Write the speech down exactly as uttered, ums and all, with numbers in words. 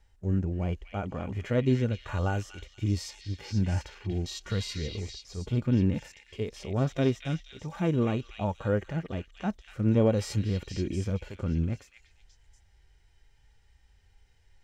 on the white background. If you try these other colors, it gives something that will stress you a lot. So click on next. Okay, so once that is done, it will highlight our character like that. From there, what I simply have to do is I'll click on next.